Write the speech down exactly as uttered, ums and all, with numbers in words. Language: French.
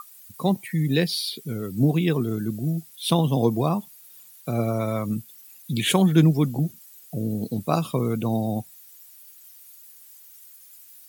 quand tu laisses euh, mourir le, le goût sans en reboire, euh, il change de nouveau de goût. On, on part euh, dans